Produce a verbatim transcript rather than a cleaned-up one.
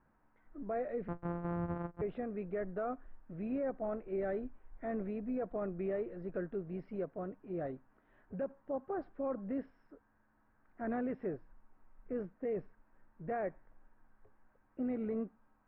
By equation we get the V A upon A I and V B upon B I is equal to V C upon A I. The purpose for this analysis is this, that in a link